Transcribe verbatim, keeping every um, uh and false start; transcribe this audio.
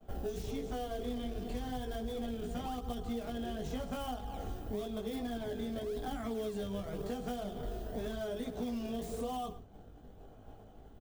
الشفاء لمن كان من الفاقة على شفا والغنى لمن أعوز واعتفى ذلكم وصاكم